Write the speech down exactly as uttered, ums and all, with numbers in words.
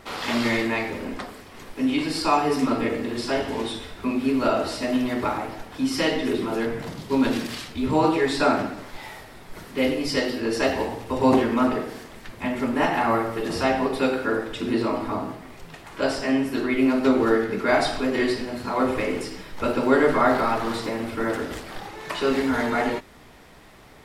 and Mary Magdalene. When Jesus saw his mother and the disciples whom he loved standing nearby, he said to his mother, "Woman, behold your son." Then he said to the disciple, "Behold your mother." And from that hour the disciple took her to his own home. Thus ends the reading of the word. The grass withers and the flower fades, but the word of our God will stand forever. Children are invited